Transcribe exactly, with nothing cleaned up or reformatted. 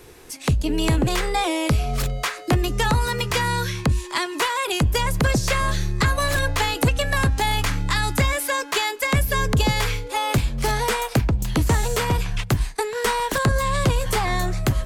Give me a minute, let me go, let me go. I'm ready, that's for sure. I won't look back, taking my back. I'll dance again, dance again. Hey, got it, you find it, I'm never letting down.